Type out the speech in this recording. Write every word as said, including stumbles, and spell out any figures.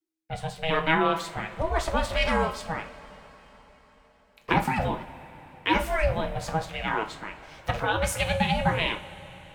We're supposed to be the offspring. Who were supposed to be their offspring? Everyone. Everyone was supposed to be their offspring. The promise given to Abraham.